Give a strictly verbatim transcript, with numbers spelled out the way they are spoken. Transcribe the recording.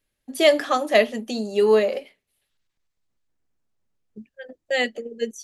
健康才是第一位。再多的钱。